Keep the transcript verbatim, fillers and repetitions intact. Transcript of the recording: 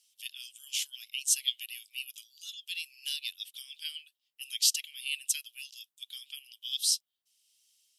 a real short, like eight second video of me with a little bitty nugget of compound and like sticking my hand inside the wheel to put compound on the buffs.